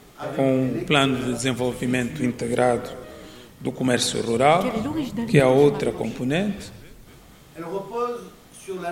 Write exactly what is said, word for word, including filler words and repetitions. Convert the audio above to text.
com um plano de desenvolvimento integrado do comércio rural, que é a outra componente.